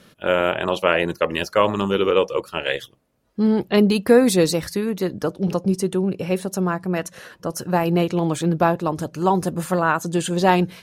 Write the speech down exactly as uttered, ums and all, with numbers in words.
Uh, en als wij in het kabinet komen, dan willen we dat ook gaan regelen. Mm, en die keuze, zegt u, de, dat, om dat niet te doen, heeft dat te maken met dat wij Nederlanders in het buitenland het land hebben verlaten. Dus we zijn